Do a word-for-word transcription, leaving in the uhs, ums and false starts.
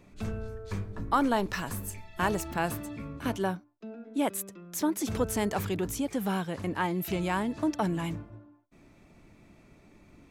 Online passt's. Alles passt. Adler. Jetzt zwanzig Prozent auf reduzierte Ware in allen Filialen und online.